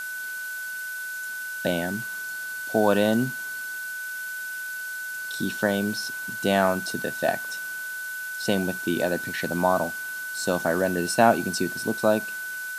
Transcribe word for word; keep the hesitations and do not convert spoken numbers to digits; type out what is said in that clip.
Bam. Pull it in. Keyframes down to the effect. Same with the other picture of the model. So if I render this out, you can see what this looks like.